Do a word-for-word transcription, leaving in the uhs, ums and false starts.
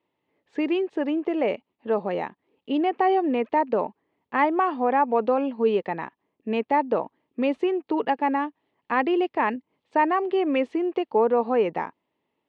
ᱥᱤᱨᱤᱧ ᱥᱤᱨᱤᱧ ᱛᱮᱞᱮ ᱨᱚᱦᱚᱭᱟ᱾ ᱤᱱᱟᱹ ᱛᱟᱭᱚᱢ ᱱᱮᱛᱟᱨ ᱫᱚ ᱟᱭᱢᱟ ᱦᱚᱨᱟ ᱵᱚᱫᱚᱞ ᱦᱩᱭ ᱟᱠᱟᱱᱟ᱾ ᱱᱮᱛᱟᱨ ᱫᱚ ᱢᱮᱥᱤᱱ ᱛᱩᱫ ᱟᱠᱟᱱᱟ, ᱟᱹᱰᱤ ᱞᱮᱠᱟᱱ ᱥᱟᱱᱟᱢ ᱜᱮ ᱢᱮᱥᱤᱱ ᱛᱮᱠᱚ ᱨᱚᱦᱚᱭ ᱮᱫᱟ᱾